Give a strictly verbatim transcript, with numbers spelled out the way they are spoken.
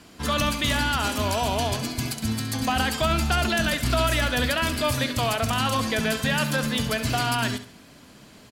Colombiano, para contarle la historia del gran conflicto armado que desde hace cincuenta años